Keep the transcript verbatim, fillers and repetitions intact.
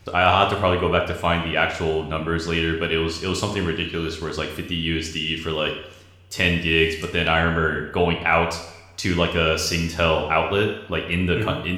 I had to probably go back to find the actual numbers later, but it was it was something ridiculous where it's like fifty U S D for like ten gigs. But then I remember going out to like a Singtel outlet, like in the mm-hmm. in